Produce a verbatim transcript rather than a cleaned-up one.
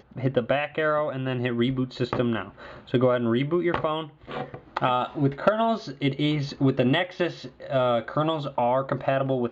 hit the back arrow, and then hit reboot system now. So go ahead and reboot your phone. Uh, with kernels, it is with the Nexus, uh, kernels are compatible with